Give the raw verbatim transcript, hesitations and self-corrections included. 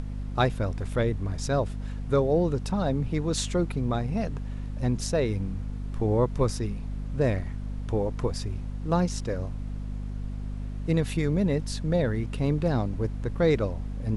I felt afraid myself, though all the time he was stroking my head and saying, "Poor pussy, there, poor pussy, lie still." In a few minutes Mary came down with the cradle and